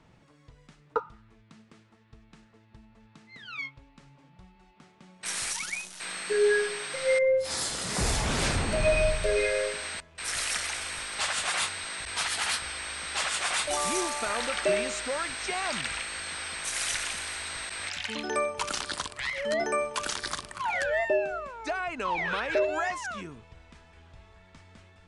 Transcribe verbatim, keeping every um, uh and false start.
You found a prehistoric gem! Dino-Mite Rescue!